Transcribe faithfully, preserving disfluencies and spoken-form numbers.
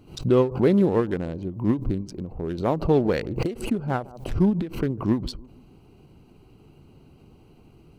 Though, when you organize your groupings in a horizontal way, if you have two different groups